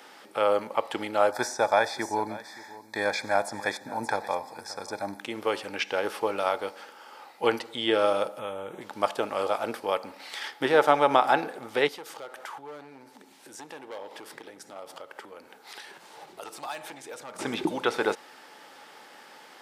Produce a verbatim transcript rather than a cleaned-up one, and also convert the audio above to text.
ähm, Abdominal-Viszeralchirurgen der Schmerz im rechten Unterbauch ist. Also damit geben wir euch eine Steilvorlage und ihr äh, macht dann eure Antworten. Michael, fangen wir mal an. Welche Frakturen sind denn überhaupt hüftgelenksnahe Frakturen? Also zum einen finde ich es erstmal ziemlich gut, dass wir das